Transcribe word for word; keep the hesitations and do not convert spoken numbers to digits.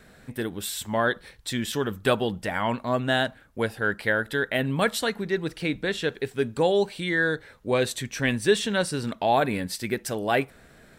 that it was smart to sort of double down on that with her character. And much like we did with Kate Bishop, if the goal here was to transition us as an audience to get to like